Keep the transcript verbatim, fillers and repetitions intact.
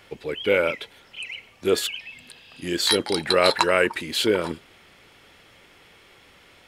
up like that. This, you simply drop your eyepiece in,